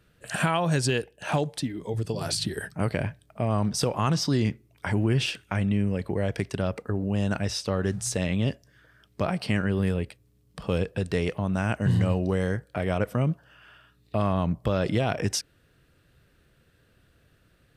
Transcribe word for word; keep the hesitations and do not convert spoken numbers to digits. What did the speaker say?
how has it helped you over the last year? Okay. Um, so honestly, I wish I knew like where I picked it up or when I started saying it, but I can't really like put a date on that or mm-hmm. know where I got it from. Um, but yeah, it's